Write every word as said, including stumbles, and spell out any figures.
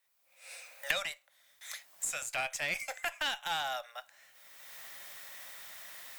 Noted, says Dante. um,